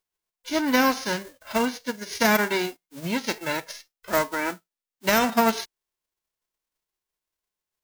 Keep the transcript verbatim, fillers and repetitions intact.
Tim Nelson, host of the Saturday Music Mix program, now hosts